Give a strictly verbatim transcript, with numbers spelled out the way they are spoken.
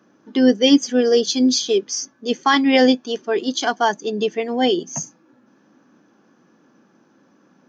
Do these relationships define reality for each of us in different ways?